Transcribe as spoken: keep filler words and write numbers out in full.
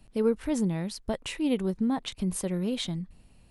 They were prisoners, but treated with much consideration.